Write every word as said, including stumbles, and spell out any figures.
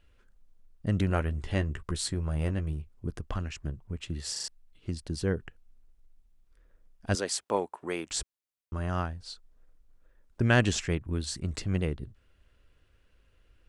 and do not intend to pursue my enemy with the punishment which is his desert." As I spoke, rage sparkled in my eyes. The magistrate was intimidated.